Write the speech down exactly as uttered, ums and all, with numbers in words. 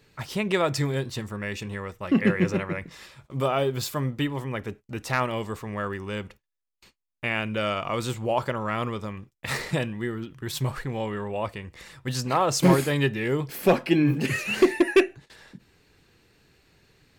I can't give out too much information here with like areas and everything, but it was from people from like the, the town over from where we lived. And uh, I was just walking around with him, and we were we were smoking while we were walking, which is not a smart thing to do. Fucking.